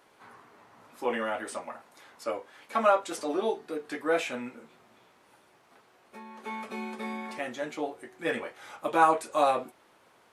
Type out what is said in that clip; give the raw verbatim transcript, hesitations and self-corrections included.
floating around here somewhere. So coming up, just a little digression, tangential, anyway, about um,